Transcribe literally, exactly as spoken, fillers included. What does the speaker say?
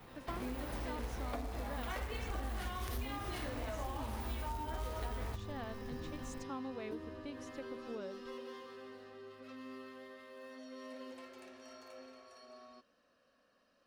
Shed and chased Tom away with a big stick of wood.